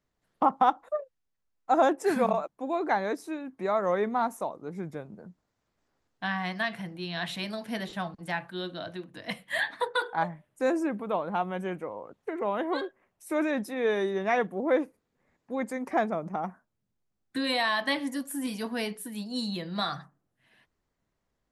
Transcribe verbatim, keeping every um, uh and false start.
呃，这种不过感觉是比较容易骂嫂子，是真的。哎，那肯定啊，谁能配得上我们家哥哥，对不对？哎，真是不懂他们这种这种又说这句，人家也不会不会真看上他。对呀，但是就自己就会自己意淫嘛。